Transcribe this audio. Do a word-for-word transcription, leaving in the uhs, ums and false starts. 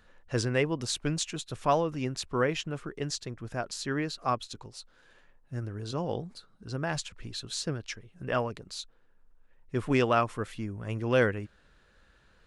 has enabled the spinstress to follow the inspiration of her instinct without serious obstacles, and the result is a masterpiece of symmetry and elegance, if we allow for a few angularity.